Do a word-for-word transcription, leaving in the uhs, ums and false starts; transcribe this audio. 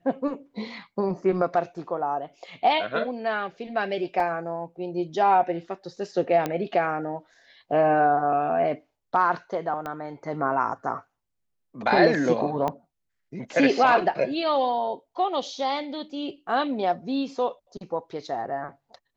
Un film particolare. È Ah, un film americano, quindi già per il fatto stesso che è americano, eh, è parte da una mente malata, quello è bello, sicuro. Sì, guarda, interessante. io conoscendoti, a mio avviso, ti può piacere.